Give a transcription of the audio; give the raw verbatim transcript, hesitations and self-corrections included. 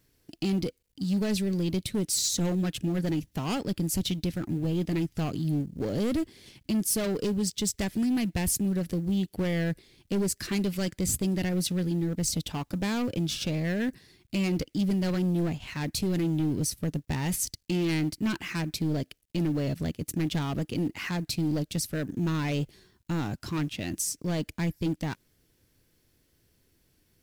And you guys related to it so much more than I thought, like in such a different way than I thought you would. And so it was just definitely my best mood of the week, where it was kind of like this thing that I was really nervous to talk about and share. And even though I knew I had to, and I knew it was for the best, and not had to like in a way of like it's my job, like and had to like just for my uh conscience, like I think that